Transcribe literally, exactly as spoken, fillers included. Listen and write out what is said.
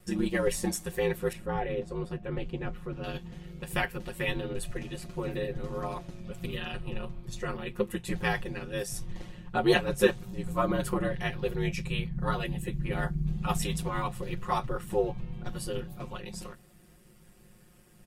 The week ever since the Fan First Friday, it's almost like they're making up for the the fact that the fandom was pretty disappointed overall with the uh, you know Strong Light Eclipse two pack and now this. Uh, but yeah, that's it. You can find me on Twitter at LivingRangerKey or at LightningFigPR. I'll see you tomorrow for a proper full episode of Lightning Storm.